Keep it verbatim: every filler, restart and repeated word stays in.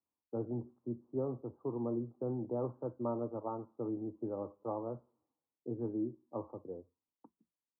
Les inscripcions es formalitzen deu setmanes abans de l'inici de les proves, és a dir, al febrer.